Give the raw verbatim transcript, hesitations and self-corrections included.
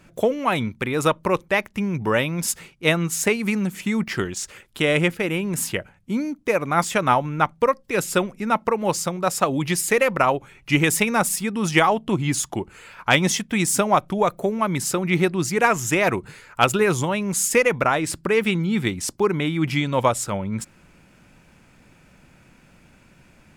com a empresa Protecting Brains and Saving Futures, que é referência internacional na proteção e na promoção da saúde cerebral de recém-nascidos de alto risco. A instituição atua com a missão de reduzir a zero as lesões cerebrais preveníveis por meio de inovação em